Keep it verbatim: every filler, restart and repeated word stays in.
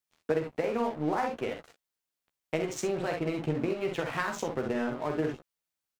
But if they don't like it, and it seems like an inconvenience or hassle for them, or there's